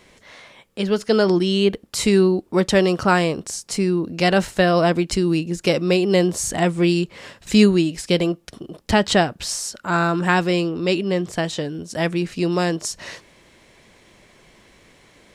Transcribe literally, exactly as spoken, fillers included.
is what's going to lead to returning clients, to get a fill every two weeks, get maintenance every few weeks, getting touch-ups, um, having maintenance sessions every few months.